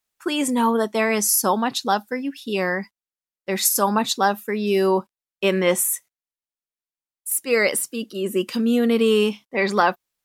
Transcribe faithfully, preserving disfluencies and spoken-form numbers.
please know that there is so much love for you here. There's so much love for you in this Spirit Speakeasy community. There's love